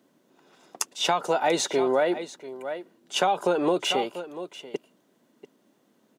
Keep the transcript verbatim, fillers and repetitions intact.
Chocolate ice cream, right? Ice cream, right? Chocolate milkshake. Chocolate milkshake.